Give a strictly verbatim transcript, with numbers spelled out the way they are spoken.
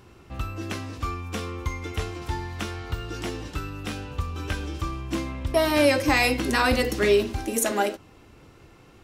Yay, okay, now I did three. These I'm like